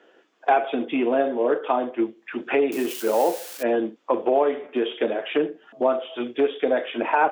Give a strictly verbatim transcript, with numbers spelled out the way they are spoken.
absentee landlord time to, to pay his bill and avoid disconnection. Once the disconnection happens,